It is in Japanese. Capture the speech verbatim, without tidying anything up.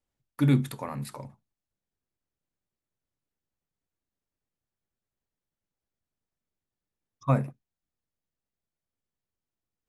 グループとかなんですか？はい。